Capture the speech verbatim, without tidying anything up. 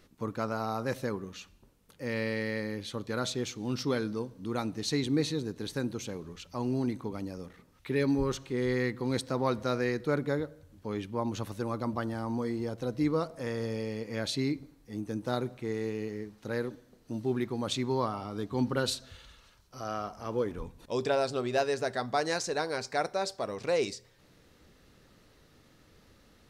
por cada dez euros. Eh, sortearase eso, un sueldo durante seis meses de trescentos euros a un único gañador. Creemos que con esta volta de tuerca pois vamos a facer unha campaña moi atractiva e, e así intentar que traer un público masivo a, de compras a, a Boiro. Outra das novidades da campaña serán as cartas para os reis.